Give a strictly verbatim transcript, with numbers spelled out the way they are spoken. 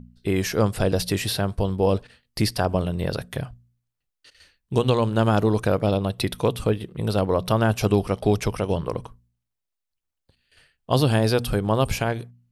és önfejlesztési szempontból tisztában lenni ezekkel. Gondolom nem árulok el vele nagy titkot, hogy igazából a tanácsadókra, kócsokra gondolok. Az a helyzet, hogy manapság